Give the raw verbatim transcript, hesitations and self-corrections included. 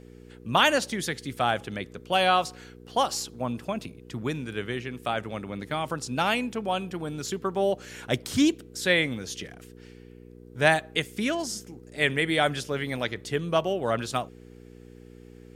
Minus two sixty-five to make the playoffs, plus one twenty to win the division, five to one to win the conference, nine to one to win the Super Bowl. I keep saying this, Jeff, that it feels, and maybe I'm just living in like a Tim bubble where I'm just not